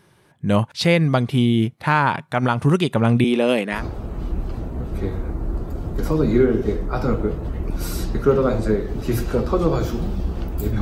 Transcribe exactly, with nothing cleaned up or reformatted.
เนาะเช่นบางทีถ้ากำลังธุรกิจกำลังดีเลยนะ서서 일을 이렇게 하더라고요. 그러다가 이제 디스크가 터져가지고